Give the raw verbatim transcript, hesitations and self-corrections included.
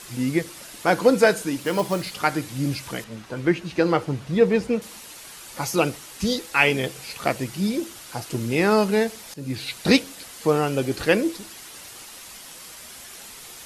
liege. Weil grundsätzlich, wenn wir von Strategien sprechen, dann möchte ich gerne mal von dir wissen, hast du dann die eine Strategie, hast du mehrere, sind die strikt voneinander getrennt?